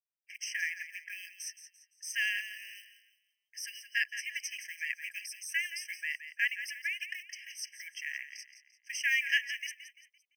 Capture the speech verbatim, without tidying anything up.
It shows that we've got some sort of activity from it, we've got some sales from it, and it was a really good test project for showing that